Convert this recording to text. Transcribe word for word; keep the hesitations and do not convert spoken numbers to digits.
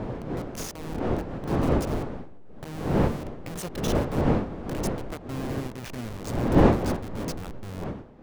egzotycznego.